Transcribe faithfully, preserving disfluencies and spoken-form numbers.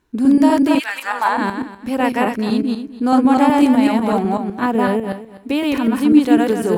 धुन्धा दैबाज्रुमा भेड़ाघाटनि नर्मदा दैमायाव दं आरो बे थामजि मिटार गोजौ।